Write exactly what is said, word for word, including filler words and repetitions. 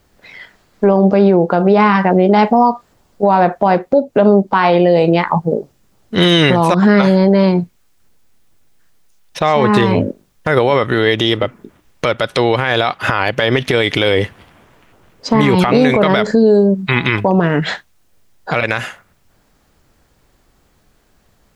ลงไปอยู่กับย่ากับนี้ได้เพราะว่ากลัวแบบปล่อยปุ๊บแล้วมันไปเลยเงี้ยโอ้โหอืมร้องไห้แน่เศร้าๆใช่จริงถ้าเกิดว่าแบบอยู่ดีๆแบบเปิดประตูให้แล้วหายไปไม่เจออีกเลยใช่มีอยู่ครั้งยิ่งกว่าหนึ่งก็แบบนั้นคืออืมอืมกลัวหมาอะไรนะ